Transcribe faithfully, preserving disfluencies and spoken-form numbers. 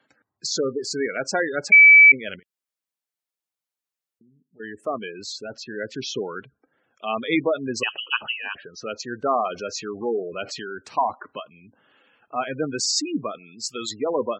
So, so yeah, that's how you're, that's how you're fighting enemy. Where your thumb is, that's your that's your sword. Um, A button is action, so that's your dodge, that's your roll, that's your talk button. Uh, and then the C buttons, those yellow buttons,